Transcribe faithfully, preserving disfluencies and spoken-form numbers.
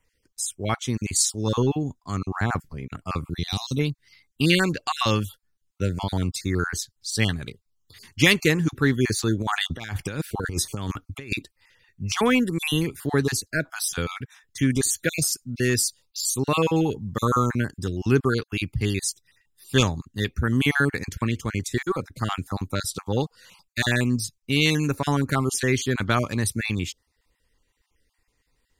watching the slow unraveling of reality and of the volunteer's sanity. Jenkin, who previously won a BAFTA for his film Bait, joined me for this episode to discuss this slow burn, deliberately paced film. It premiered in twenty twenty-two at the Cannes Film Festival, and in the following conversation about Ines Menish,